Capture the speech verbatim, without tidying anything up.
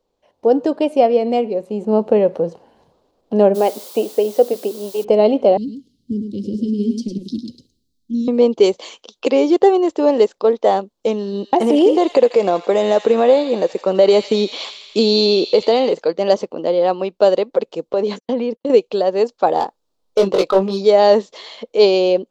Pon tú que sí había nerviosismo, pero pues normal, sí, se hizo pipí, literal, literal. Y me empezó a salir el charquito. No inventes. ¿Qué crees? Yo también estuve en la escolta. En, ¿Ah, en el sí? kinder creo que no, pero en la primaria y en la secundaria sí. Y estar en la escolta en la secundaria era muy padre porque podías salirte de clases para, entre comillas, eh,